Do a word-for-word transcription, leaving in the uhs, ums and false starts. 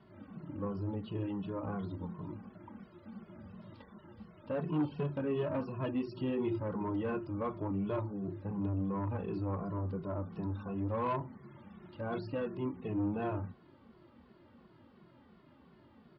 لازمه که اینجا عرض بکنیم. در این فقره از حدیث که می‌فرماید و قل له ان الله اذا اراد بعبد خیرا، که عرض کردیم ان